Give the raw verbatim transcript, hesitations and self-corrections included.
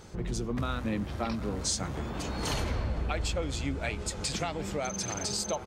because of a man named Vandal Savage. I chose U eight to travel throughout time to stop